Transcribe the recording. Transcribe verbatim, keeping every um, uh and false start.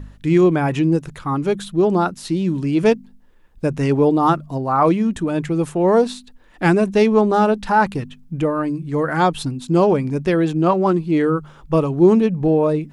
Do you imagine that the convicts will not see you leave it, that they will not allow you to enter the forest, and that they will not attack it during your absence, knowing that there is no one here but a wounded boy